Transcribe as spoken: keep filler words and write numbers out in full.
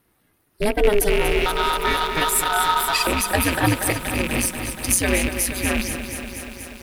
Lebanon's alarming press shows other unacceptable risks to Syrian security.